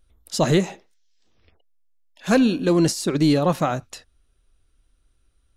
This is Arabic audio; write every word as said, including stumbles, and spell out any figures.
صحيح؟ هل لو أن السعودية رفعت